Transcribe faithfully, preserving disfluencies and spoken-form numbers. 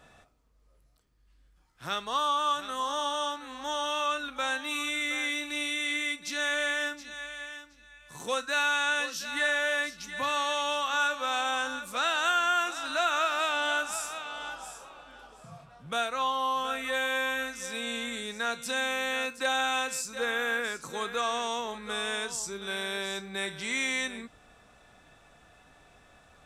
همان ام البنینی که خودش یک با اول فضل است، برای زینت دست خدا مثل نگین